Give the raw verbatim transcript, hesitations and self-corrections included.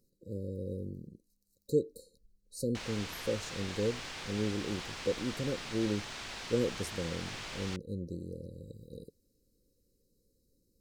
um, cook something fresh and good, and we will eat it. But you cannot really write this down in, in the uh,